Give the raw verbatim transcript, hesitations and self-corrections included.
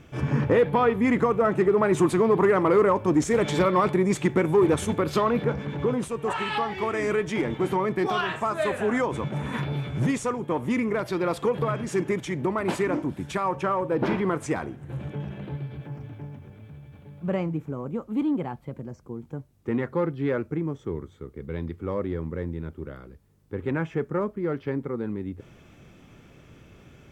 E poi vi ricordo anche che domani sul secondo programma alle ore otto di sera ci saranno altri dischi per voi da Supersonic con il sottoscritto ancora in regia. In questo momento è entrato un pazzo furioso. Vi saluto, vi ringrazio dell'ascolto, a risentirci domani sera a tutti. Ciao ciao da Gigi Marziali. Brandy Florio vi ringrazia per l'ascolto. Te ne accorgi al primo sorso che Brandy Florio è un brandy naturale, perché nasce proprio al centro del Mediterraneo.